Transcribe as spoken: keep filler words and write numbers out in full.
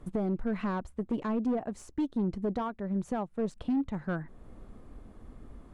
then perhaps that the idea of speaking to the doctor himself first came to her.